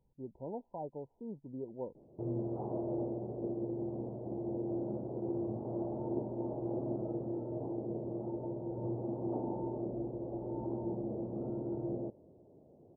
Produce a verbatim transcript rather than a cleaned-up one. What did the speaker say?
The eternal cycle seems to be at work.